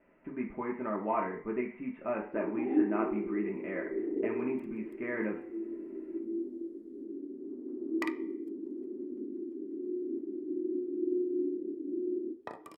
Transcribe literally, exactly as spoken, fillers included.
simply poison our water, but they teach us that we should not be breathing air, and we need to be scared of